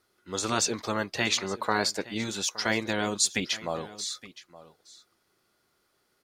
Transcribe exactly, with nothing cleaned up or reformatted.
Mozilla's implementation requires that users train their own speech models.